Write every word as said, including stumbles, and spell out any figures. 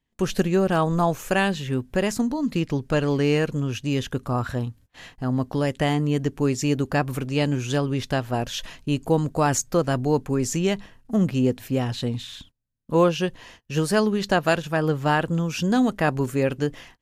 Posterior ao naufrágio, parece um bom título para ler nos dias que correm. É uma coletânea de poesia do cabo-verdiano José Luís Tavares e, como quase toda a boa poesia, um guia de viagens. Hoje, José Luís Tavares vai levar-nos não a Cabo Verde,